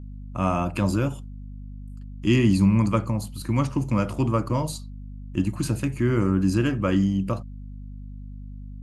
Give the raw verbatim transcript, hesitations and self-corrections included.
à quinze heures et ils ont moins de vacances. Parce que moi, je trouve qu'on a trop de vacances et du coup, ça fait que euh, les élèves, bah, ils partent